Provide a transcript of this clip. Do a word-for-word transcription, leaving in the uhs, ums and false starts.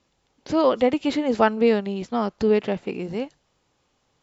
so dedication is one way only it's not a two way traffic is it